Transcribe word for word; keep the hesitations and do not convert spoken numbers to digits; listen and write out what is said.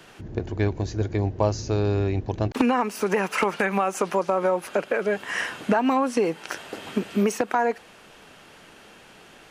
Pentru că eu consider că e un pas uh, important. N-am studiat problema să pot avea o părere, dar am auzit. Mi se pare